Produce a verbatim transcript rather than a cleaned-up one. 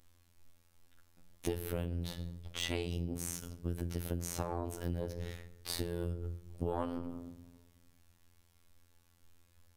different chains with the different sounds in it to one